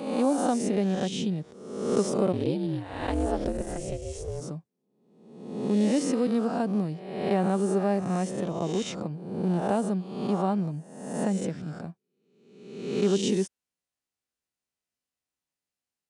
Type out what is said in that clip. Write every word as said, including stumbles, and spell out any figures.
и он сам себя не починит, то в скором времени они затопят соседницу. У нее сегодня выходной, и она вызывает мастера по бочкам, унитазам и ваннам, сантехника. И вот через